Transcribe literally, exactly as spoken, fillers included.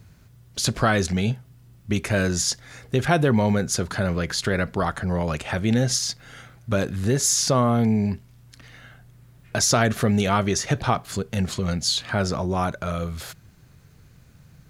surprised me because they've had their moments of kind of like straight up rock and roll, like heaviness. But this song, aside from the obvious hip hop fl- influence, has a lot of